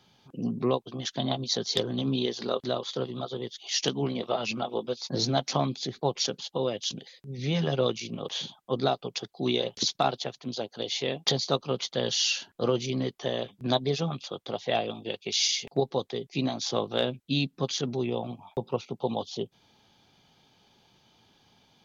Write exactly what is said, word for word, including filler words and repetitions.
blok z mieszkaniami socjalnymi jest dla, dla Ostrowi Mazowieckiej szczególnie ważna wobec znaczących potrzeb społecznych. Wiele rodzin od, od lat oczekuje wsparcia w tym zakresie. Częstokroć też rodziny te na bieżąco trafiają w jakieś kłopoty finansowe i potrzebują po prostu pomocy.